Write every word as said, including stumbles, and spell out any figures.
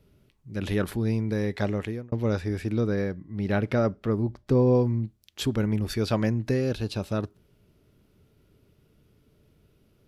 del real fooding de Carlos Ríos, ¿no? Por así decirlo, de mirar cada producto súper minuciosamente, rechazar